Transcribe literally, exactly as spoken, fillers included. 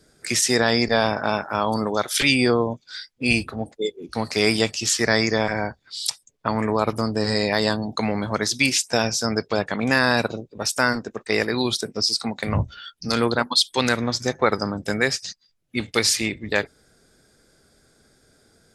quisiera ir a, a- a un lugar frío y como que, como que ella quisiera ir a, a un lugar donde hayan como mejores vistas, donde pueda caminar bastante porque a ella le gusta, entonces como que no, no logramos ponernos de acuerdo, ¿me entendés? Y pues sí, ya,